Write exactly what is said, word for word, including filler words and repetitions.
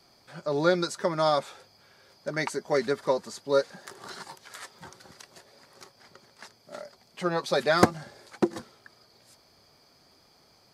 a limb that's coming off, that makes it quite difficult to split. Alright, turn it upside down.